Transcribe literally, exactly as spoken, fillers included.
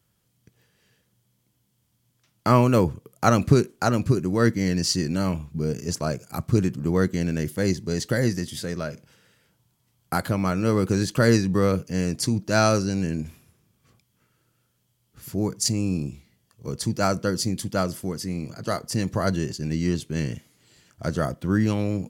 I don't know. I done put I done put the work in and shit now, but it's like I put it the work in in their face. But it's crazy that you say like I come out of nowhere because it's crazy, bro. In two thousand fourteen or two thousand thirteen, two thousand fourteen, I dropped ten projects in the year span. I dropped three on